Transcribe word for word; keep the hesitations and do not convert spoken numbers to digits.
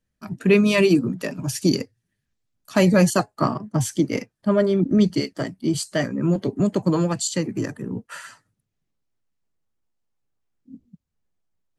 プレミアリーグみたいなのが好きで、海外サッカーが好きで、たまに見てたりしたよね。もっと、もっと子供がちっちゃい時だけど。